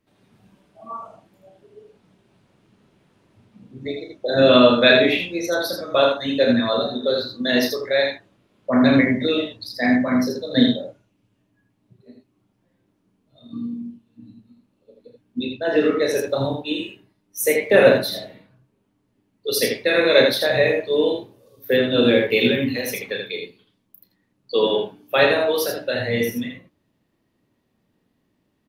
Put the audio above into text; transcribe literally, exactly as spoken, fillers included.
देखिए अ, वैल्यूएशन के हिसाब से मैं बात नहीं करने वाला बिकॉज़ मैं इसको ट्रैक फंडामेंटल स्टैंड पॉइंट से तो नहीं कर इतना जरूर कह सकता हूँ कि सेक्टर अच्छा है। तो सेक्टर अगर अच्छा है तो फिर अगर टेलमेंट है सेक्टर के तो फायदा हो सकता है इसमें।